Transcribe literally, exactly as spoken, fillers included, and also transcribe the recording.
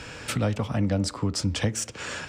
Vielleicht auch einen ganz kurzen Text.